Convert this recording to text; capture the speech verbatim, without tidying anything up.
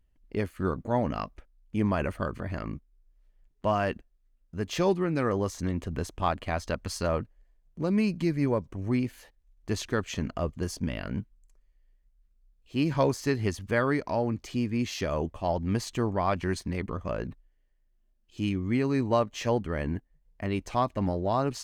if you're a grown-up, you might have heard from him. But the children that are listening to this podcast episode, let me give you a brief description of this man. He hosted his very own T V show called Mister Rogers' Neighborhood. He really loved children, and he taught them a lot of